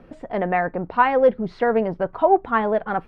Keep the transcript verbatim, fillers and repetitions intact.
an American pilot who's serving as the co-pilot on a